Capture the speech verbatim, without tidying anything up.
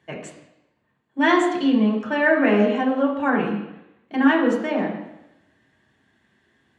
Sixth. Last evening, Clara Ray had a little party, and I was there.